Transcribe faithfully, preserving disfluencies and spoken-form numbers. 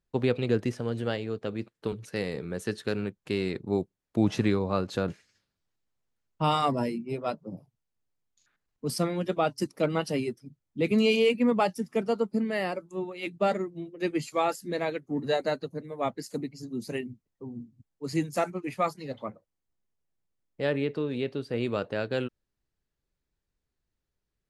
को भी अपनी गलती समझ में आई हो तभी तुमसे मैसेज करके वो पूछ रही हो हाल चाल। हाँ भाई, ये बात तो है। उस समय मुझे बातचीत करना चाहिए थी, लेकिन यही है कि मैं बातचीत करता तो फिर मैं यार, वो एक बार मुझे विश्वास मेरा अगर टूट जाता है तो फिर मैं वापस कभी किसी दूसरे उस इंसान पर विश्वास नहीं कर पाता। यार ये तो ये तो सही बात है। अगर